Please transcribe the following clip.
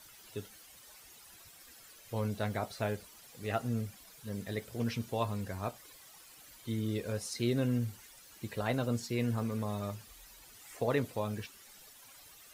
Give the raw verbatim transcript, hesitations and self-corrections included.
Und dann gab es halt, wir hatten einen elektronischen Vorhang gehabt. Die äh, Szenen, die kleineren Szenen haben immer vor dem Vorhang